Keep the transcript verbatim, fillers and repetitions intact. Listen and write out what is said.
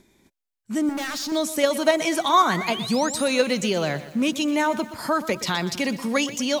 The national sales event is on at your Toyota dealer, making now the perfect time to get a great deal